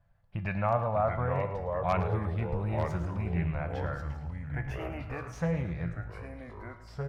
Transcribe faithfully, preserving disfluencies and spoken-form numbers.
He did not elaborate, did not elaborate on who he believes is leading that charge. Piccini did say it. Piccini did say